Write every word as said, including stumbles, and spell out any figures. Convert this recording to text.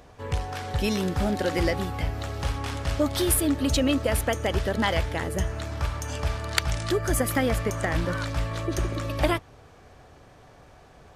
Chi l'incontro della vita, o chi semplicemente aspetta a ritornare a casa. Tu cosa stai aspettando?